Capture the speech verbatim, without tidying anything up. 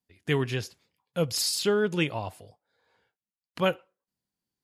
They were just absurdly awful. But